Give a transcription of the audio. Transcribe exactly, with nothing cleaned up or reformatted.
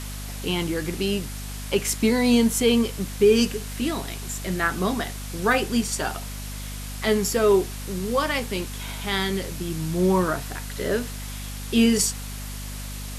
and you're going to be experiencing big feelings in that moment, rightly so. And so what I think can be more effective is